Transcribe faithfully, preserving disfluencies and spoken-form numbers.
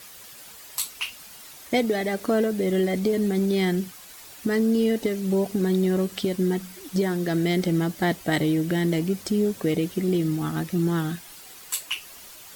Edward Akol obedo ladin manyien ma ng'iyo textbook ma nyoro kit ma jangamente mapat pat i Uganda gitiyo kwede ki lim mwaka ki mwaka.